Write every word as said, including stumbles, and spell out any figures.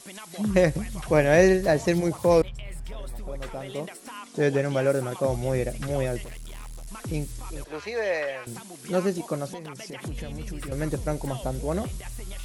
Bueno, él al ser muy joven, no tanto, debe tener un valor de mercado muy, muy alto. In- inclusive, no sé si conocés, se escucha mucho últimamente Franco Mastantuono.